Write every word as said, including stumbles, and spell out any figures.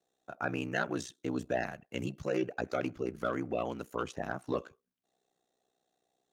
I mean, that was, it was bad. And he played, I thought he played very well in the first half. Look,